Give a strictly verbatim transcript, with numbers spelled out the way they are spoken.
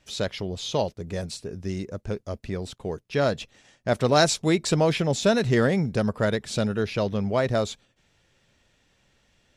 sexual assault against the appeals court judge. After last week's emotional Senate hearing, Democratic Senator Sheldon Whitehouse